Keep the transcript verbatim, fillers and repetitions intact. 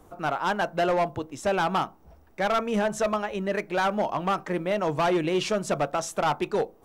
na raan at dalawamput isa lamang. Karamihan sa mga inireklamo ang mga krimen o violation sa batas trapiko.